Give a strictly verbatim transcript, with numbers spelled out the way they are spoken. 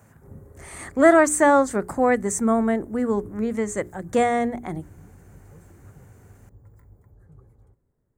Let ourselves record this moment. We will revisit again and again.